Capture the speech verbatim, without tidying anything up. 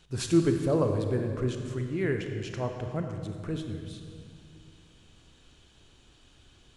The stupid fellow has been in prison for years and has talked to hundreds of prisoners.